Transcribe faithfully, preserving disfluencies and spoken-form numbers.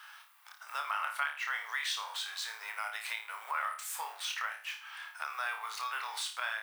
The manufacturing resources in the United Kingdom were at full stretch, and there was little spare